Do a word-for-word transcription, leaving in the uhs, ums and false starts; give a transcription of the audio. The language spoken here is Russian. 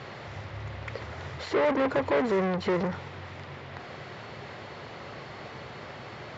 Сегодня какой день недели?